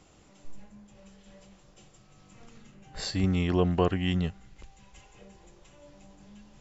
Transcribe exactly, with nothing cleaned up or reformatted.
синий lamborghini